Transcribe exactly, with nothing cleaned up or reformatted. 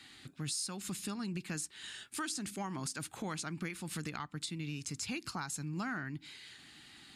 We're so fulfilling because, first and foremost, of course, I'm grateful for the opportunity to take class and learn.